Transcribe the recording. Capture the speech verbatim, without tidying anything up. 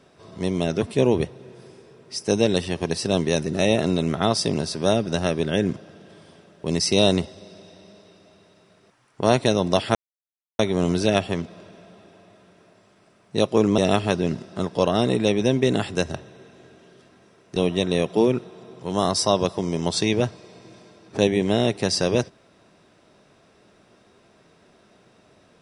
مما ذكروا به. استدل شيخ الإسلام بهذه الآية أن المعاصي من أسباب ذهاب العلم ونسيانه. وهكذا الضحاك بن مزاحم يقول: ما أحد القرآن إلا بذنب أحدثه. الله جل يقول: وما أصابكم من مصيبة فبما كسبت